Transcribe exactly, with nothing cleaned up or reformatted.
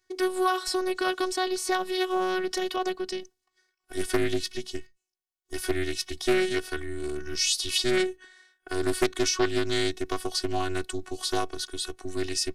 de voir son école comme ça aller servir euh, le territoire d'à côté. Il a fallu l'expliquer. Il a fallu l'expliquer, il a fallu euh, le justifier. Euh, le fait que je sois lyonnais n'était pas forcément un atout pour ça, parce que ça pouvait laisser